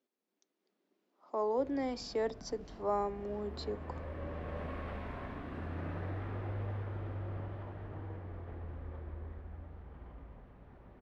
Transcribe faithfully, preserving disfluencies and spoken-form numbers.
холодное сердце два мультик